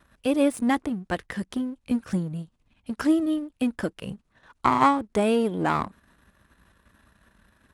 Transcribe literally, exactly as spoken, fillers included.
It is nothing but cooking and cleaning, and cleaning and cooking all day long.